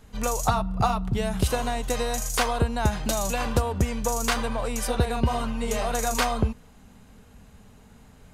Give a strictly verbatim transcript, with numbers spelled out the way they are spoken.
Blow up up yeah 汚い手で触るな No 連動貧乏なんでもいいそれがモンニー俺がモン